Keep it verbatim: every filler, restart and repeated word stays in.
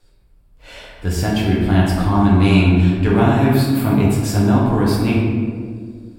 The century plant's common name derives from its semmelporous nature.